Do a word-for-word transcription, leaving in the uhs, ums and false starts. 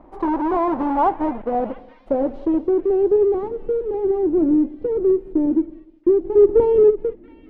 Stood holding off her bread, said she could maybe Nancy never went to be said. You can blame